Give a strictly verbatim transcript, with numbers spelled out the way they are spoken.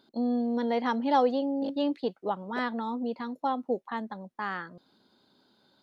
อืม มันเลยทำให้เรายิ่ง ยิ่งผิดหวังมากเนาะ มีทั้งความผูกพันต่าง ๆ